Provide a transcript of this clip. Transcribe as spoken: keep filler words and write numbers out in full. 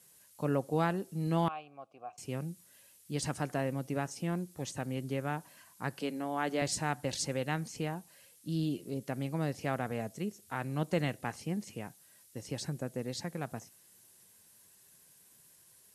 Con lo cual no hay motivación y esa falta de motivación pues también lleva a que no haya esa perseverancia y eh, también, como decía ahora Beatriz, a no tener paciencia. Decía Santa Teresa que la paciencia